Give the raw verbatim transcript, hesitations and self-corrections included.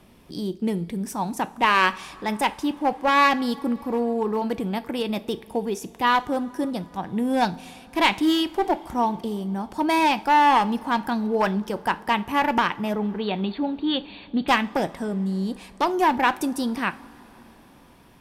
อีก หนึ่งถึงสอง สัปดาห์หลังจากที่พบว่ามีคุณครูรวมไปถึงนักเรียนเนี่ยติดโควิด สิบเก้า เพิ่มขึ้นอย่างต่อเนื่องขณะที่ผู้ปกครองเองเนาะพ่อแม่ก็มีความกังวลเกี่ยวกับการแพร่ระบาดในโรงเรียนในช่วงที่มีการเปิดเทอมนี้ต้องยอมรับจริงๆค่ะ